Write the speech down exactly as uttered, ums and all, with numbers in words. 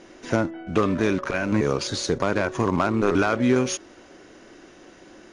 donde el cráneo se separa formando labios.